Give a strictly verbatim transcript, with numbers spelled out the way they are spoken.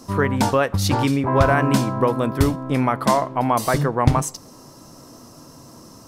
Pretty butt, she give me what I need. Rolling through in my car, on my bike or on my st